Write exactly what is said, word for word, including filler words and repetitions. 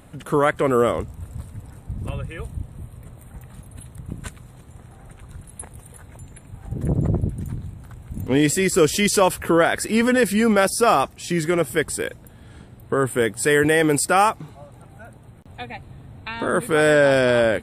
correct on her own. On the heel? And you see, so she self-corrects. Even if you mess up, she's going to fix it. Perfect. Say her name and stop. Okay. Um, Perfect.